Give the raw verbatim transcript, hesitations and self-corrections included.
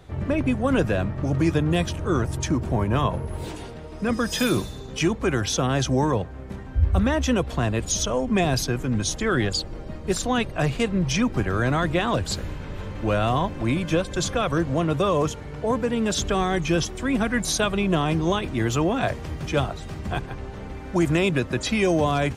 Maybe one of them will be the next Earth two point oh. Number two. Jupiter-sized world. Imagine a planet so massive and mysterious, it's like a hidden Jupiter in our galaxy. Well, we just discovered one of those orbiting a star just three hundred seventy-nine light-years away. Just. We've named it the T O I